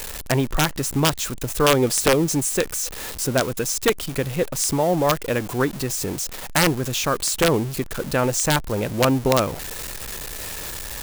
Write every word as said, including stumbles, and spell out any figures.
and he practiced much with the throwing of stones and sticks, so that with a stick he could hit a small mark at a great distance, and with a sharp stone he could cut down a sapling at one blow.